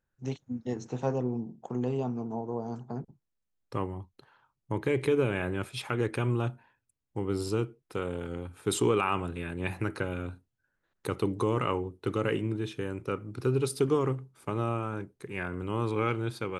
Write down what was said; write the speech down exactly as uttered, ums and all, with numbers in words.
دي كانت الاستفادة الكلية من الموضوع يعني، فاهم. طبعا. اوكي كده يعني مفيش حاجة كاملة، وبالذات آه، في سوق العمل. يعني احنا ك كتجار او تجارة انجليش، هي انت بتدرس تجارة، فانا ك- يعني من وانا صغير نفسي ابقى